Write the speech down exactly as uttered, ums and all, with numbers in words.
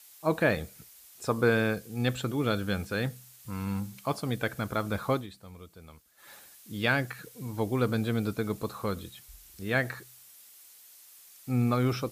Okej, co by nie przedłużać więcej, mm, o co mi tak naprawdę chodzi z tą rutyną? Jak w ogóle będziemy do tego podchodzić? Jak no już od